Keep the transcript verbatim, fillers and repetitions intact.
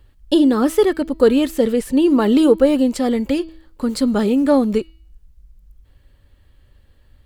ఈ నాసిరకపు కొరియర్ సర్వీస్ని మళ్ళీ ఉపయోగించాలంటే కొంచెం భయంగా ఉంది.